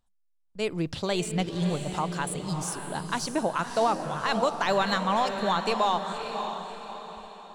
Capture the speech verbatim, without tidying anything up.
they replace 那个英文的 podcast 的意思啦，啊是要给阿斗啊看，啊不过台湾人嘛拢会看对不？